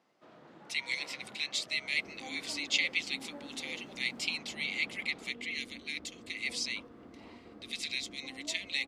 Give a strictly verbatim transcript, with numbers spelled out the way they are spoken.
Team Wellington have clinched their maiden O F C Champions League football title with a ten three aggregate victory over La Turca F C. The visitors won the return leg